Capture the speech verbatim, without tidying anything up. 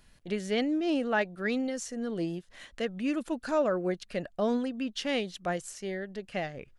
It is in me like greenness in the leaf, that beautiful color which can only be changed by sere decay.